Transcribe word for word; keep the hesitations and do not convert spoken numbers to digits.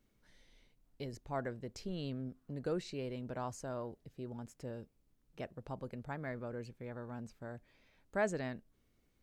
is part of the team negotiating, but also if he wants to get Republican primary voters, if he ever runs for president,